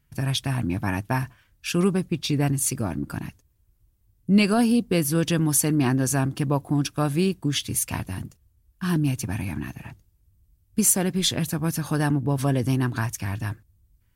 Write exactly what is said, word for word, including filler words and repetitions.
دارش در می آورد و شروع به پیچیدن سیگار می کند. نگاهی به زوج مسن می اندازم که با کنجکاوی گوش تیز کردند. اهمیتی برایم ندارد. بیست سال پیش ارتباط خودم رو با والدینم قطع کردم.